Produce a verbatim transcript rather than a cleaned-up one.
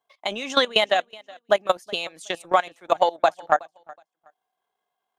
And usually we end up, like most teams, just running through the whole western part.